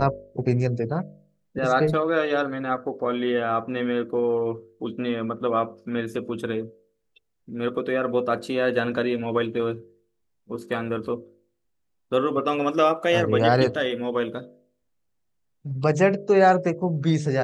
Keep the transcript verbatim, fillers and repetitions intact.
आप ओपिनियन देना यार इस पे। अच्छा हो गया यार, मैंने आपको कॉल लिया, आपने मेरे को पूछने मतलब आप मेरे से पूछ रहे। मेरे को तो यार बहुत अच्छी यार जानकारी है मोबाइल पे, उसके अंदर तो जरूर बताऊंगा। मतलब आपका यार अरे बजट यार, कितना है मोबाइल का? बजट तो यार देखो बीस हजार